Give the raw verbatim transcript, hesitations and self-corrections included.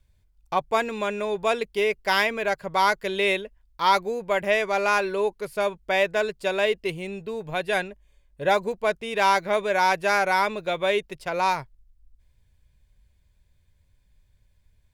अपन मनोबलके कायम रखबाक लेल आगू बढ़यवला लोकसब पैदल चलैत हिन्दू भजन 'रघुपति राघव राजा राम' गबैत छलाह।